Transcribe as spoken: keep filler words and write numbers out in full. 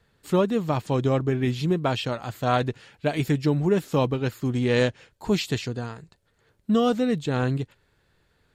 افراد وفادار به رژیم بشار اسد رئیس جمهور سابق سوریه کشته شدند. ناظر جنگ